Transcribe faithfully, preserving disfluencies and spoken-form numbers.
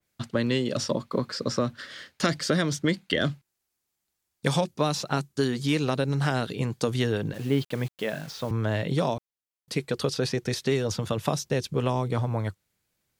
att mig nya saker också. Så tack så hemskt mycket. Jag hoppas att du gillade den här intervjun lika mycket som jag tycker, trots att jag sitter i styrelsen för en fastighetsbolag. Jag har många